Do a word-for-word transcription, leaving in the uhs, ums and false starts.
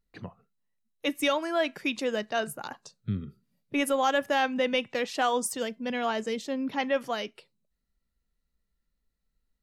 Come on. It's the only like creature that does that. Hmm. Because a lot of them, they make their shells through like mineralization, kind of like